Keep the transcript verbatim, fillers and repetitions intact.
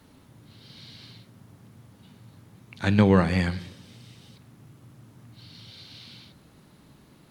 I know where I am.